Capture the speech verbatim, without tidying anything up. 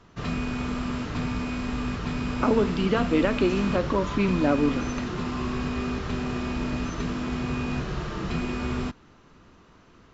Hauek dira berak egindako film laburrak.